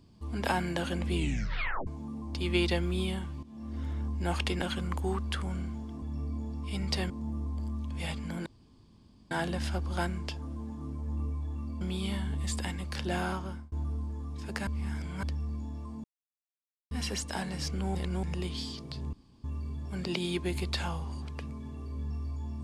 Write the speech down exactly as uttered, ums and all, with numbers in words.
und anderen weh, die weder mir noch den anderen gut tun. Hinter mir werden nun alle verbrannt. Mir ist eine klare Vergangenheit. Es ist alles nur in Licht und Liebe getaucht.